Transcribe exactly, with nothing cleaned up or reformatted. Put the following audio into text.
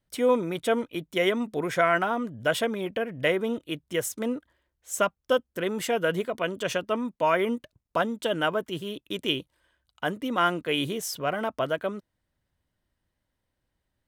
Matthew Mitcham इत्ययं पुरुषाणां दश मीटर् डैविंग् इत्यस्मिन् सप्तत्रिंशदधिकपञ्चशतं पायिण्ट् पञ्चनवतिः इति अन्तिमाङ्कैः स्वर्णपदकं